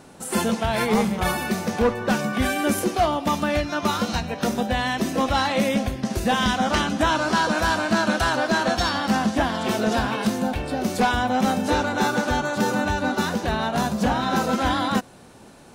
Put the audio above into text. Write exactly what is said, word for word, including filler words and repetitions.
පොට්ටක් ඉන්නසුදෝ මම එනවා ළඟටම දැන් හොඳයි ජාරරන් ජාරරන් ජාරරන් ජාරරන්